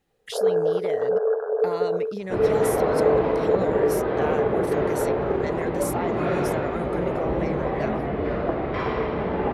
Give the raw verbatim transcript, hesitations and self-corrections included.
actually needed. Um, you know, yes, those are the pillars that we're focusing on, and they're the silos that aren't going to go away right now.